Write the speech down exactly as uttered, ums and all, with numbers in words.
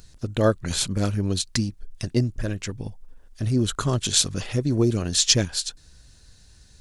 The darkness about him was deep and impenetrable, and he was conscious of a heavy weight on his chest.